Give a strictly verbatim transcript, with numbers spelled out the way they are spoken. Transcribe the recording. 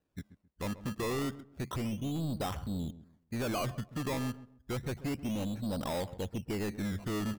Dann Geld für Clean-Sachen. Dieser leichte Zugang, das versteht die Menschen dann auch, dass sie direkt in den Film